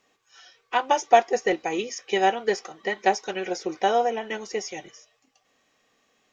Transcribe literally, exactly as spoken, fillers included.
Ambas partes del país quedaron descontentas con el resultado de las negociaciones.